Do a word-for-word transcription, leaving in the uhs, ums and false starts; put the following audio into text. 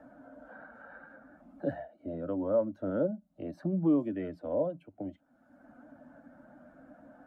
예, 여러분 아무튼 예, 승부욕에 대해서 조금